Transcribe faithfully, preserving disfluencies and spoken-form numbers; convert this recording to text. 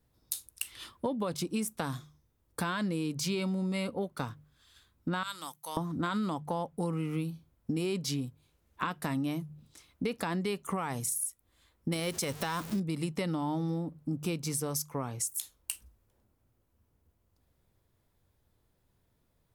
Ụbọchị Ista ka a na-eji emume ụka na nnọkọ na nnọkọ oriri na-eji akanye, dịka Ndị Kraịst na-echeta mbilite n'ọnwụ nke Jizọs Kraịst.